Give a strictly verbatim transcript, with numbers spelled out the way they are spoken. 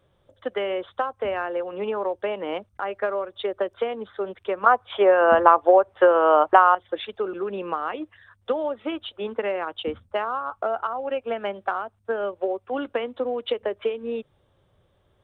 de state ale Uniunii Europene, ai căror cetățeni sunt chemați la vot la sfârșitul lunii mai, douăzeci dintre acestea au reglementat votul pentru cetățenii